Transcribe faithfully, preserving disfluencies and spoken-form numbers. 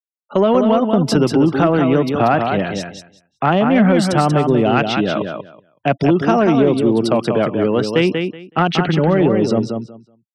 Hello and welcome to the Blue Collar Yields podcast. I am your host, Tom Migliaccio. At Blue Collar Yields, we will talk about real estate, entrepreneurialism,